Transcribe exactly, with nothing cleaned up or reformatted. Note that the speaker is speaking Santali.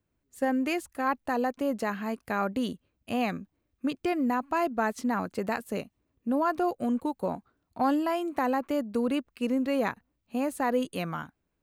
ᱥᱟᱸᱫᱮᱥ ᱠᱟᱨᱰ ᱛᱟᱞᱟᱛᱮ ᱡᱟᱦᱟᱸᱭ ᱠᱟᱹᱣᱰᱤ ᱮᱢ ᱢᱤᱫᱴᱟᱝ ᱱᱟᱯᱟᱭ ᱵᱟᱪᱷᱱᱟᱣ ᱪᱮᱫᱟᱜ ᱥᱮ ᱱᱚᱣᱟ ᱫᱚ ᱩᱱᱠᱩ ᱠᱚ ᱚᱱᱞᱟᱭᱤᱱ ᱛᱟᱞᱟᱛᱮ ᱫᱩᱨᱤᱵᱽ ᱠᱤᱨᱤᱧ ᱨᱮᱭᱟᱜ ᱦᱮᱸ ᱥᱟᱹᱨᱤᱭ ᱮᱢᱟ ᱾